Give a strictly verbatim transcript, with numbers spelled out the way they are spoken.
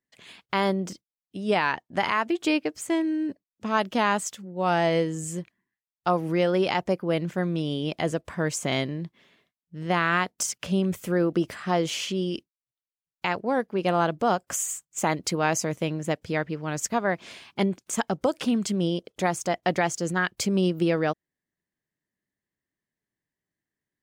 And yeah, the Abbi Jacobson podcast was a really epic win for me as a person. That came through because she, at work, we get a lot of books sent to us or things that P R people want us to cover. And a book came to me dressed, addressed as not to me via real